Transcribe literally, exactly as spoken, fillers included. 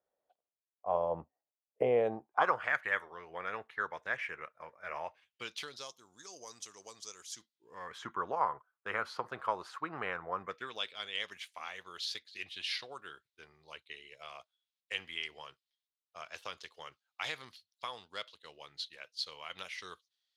Um, and I don't have to have a real one. I don't care about that shit a- at all. But it turns out the real ones are the ones that are super uh, super long. They have something called a swingman one, but they're like on average five or six inches shorter than like a uh, N B A one, uh, authentic one. I haven't found replica ones yet, so I'm not sure.